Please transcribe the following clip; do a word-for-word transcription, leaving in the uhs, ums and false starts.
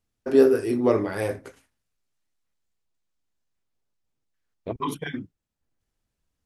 بيبدأ يكبر معاك. خلاص حلو.